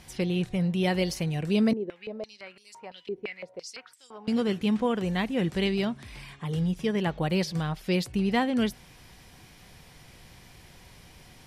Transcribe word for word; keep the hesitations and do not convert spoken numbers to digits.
Feliz en Día del Señor. Bienvenido, bienvenida a Iglesia Noticia en este sexto domingo del tiempo ordinario, el previo al inicio de la Cuaresma, festividad de nuestro